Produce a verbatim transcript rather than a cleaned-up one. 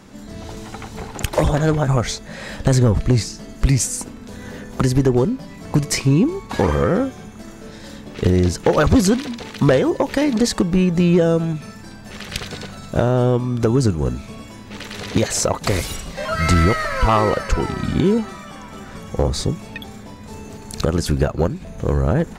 Oh, another white horse. Let's go, please, please. Could this be the one? Good team, or it is? Oh, a wizard male. Okay, this could be the um um the wizard one. Yes. Okay. Diopala tree. Awesome. At least we got one. All right.